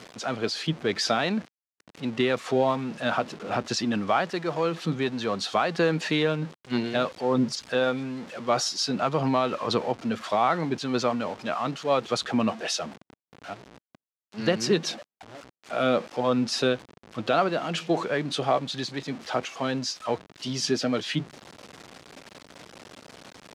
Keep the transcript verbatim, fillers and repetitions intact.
ganz einfaches Feedback sein. In der Form äh, hat, hat es Ihnen weitergeholfen? Würden Sie uns weiterempfehlen? Mhm. Äh, und ähm, was sind einfach mal also offene Fragen, beziehungsweise auch eine offene Antwort, was kann man noch besser machen? Ja? Mhm. That's it. Äh, und, äh, und dann aber den Anspruch eben zu haben, zu diesen wichtigen Touchpoints, auch diese, sagen wir mal, Feedback